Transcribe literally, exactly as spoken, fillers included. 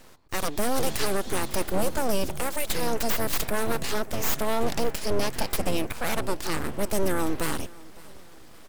At Ability Chiropractic, we believe every child deserves to grow up healthy, strong, and connected to the incredible power within their own body.